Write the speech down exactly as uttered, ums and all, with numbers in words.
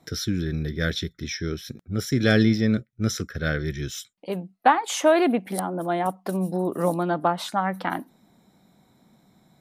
tası üzerinde gerçekleşiyor. Nasıl ilerleyeceğine nasıl karar veriyorsun? E, ben şöyle bir planlama yaptım bu romana başlarken.